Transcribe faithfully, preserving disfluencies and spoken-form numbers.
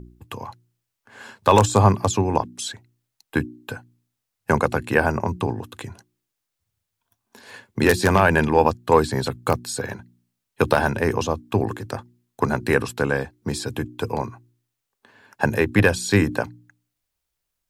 autoa. Talossahan asuu lapsi, tyttö, jonka takia hän on tullutkin. Mies ja nainen luovat toisiinsa katseen, jota hän ei osaa tulkita, kun hän tiedustelee, missä tyttö on. Hän ei pidä siitä,